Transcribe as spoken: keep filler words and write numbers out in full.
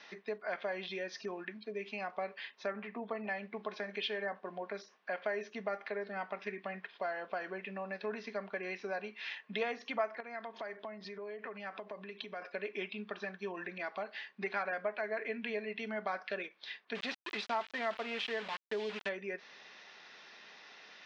देखते हैं F I D S की होल्डिंग। तो देखिए यहाँ पर बहत्तर पॉइंट बानवे परसेंट के शेयर यहाँ प्रमोटर्स। एफ आई की बात करें तो यहाँ पर तीन पॉइंट पाँच आठ इन्होंने थोड़ी सी कम करी है हिस्सेदारी। डी आई की बात करें यहाँ पर पाँच पॉइंट शून्य आठ और यहाँ पर पब्लिक की बात करें अठारह परसेंट की होल्डिंग यहाँ पर दिखा रहा है। बट अगर इन रियलिटी में बात करें तो जिस हिसाब से यहाँ पर ये शेयर भागते हुए दिखाई दिए